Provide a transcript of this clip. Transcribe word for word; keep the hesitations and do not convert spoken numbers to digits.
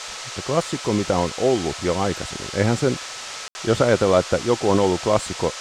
Se klassikko, mitä on ollut jo aikaisemmin. Eihän sen, jos ajatellaan, että joku on ollut klassikko